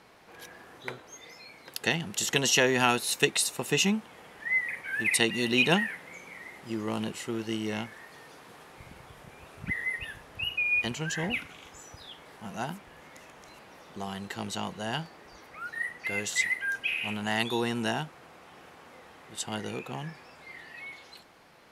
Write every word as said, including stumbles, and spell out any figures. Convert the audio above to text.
Okay, I'm just going to show you how it's fixed for fishing. You take your leader, you run it through the uh, entrance hole, like that. Line comes out there, goes on an angle in there. You tie the hook on.